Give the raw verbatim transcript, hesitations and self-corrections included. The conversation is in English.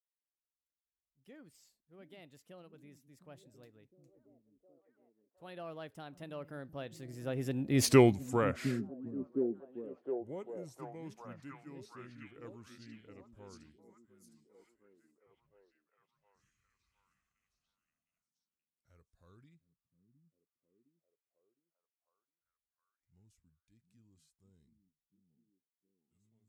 Goose, who again just killing it with these these questions lately. Twenty dollar lifetime, ten dollar current pledge. So he's he's, a, he's still fresh. What is the most ridiculous thing you've ever seen at a party? At a party? Most ridiculous thing.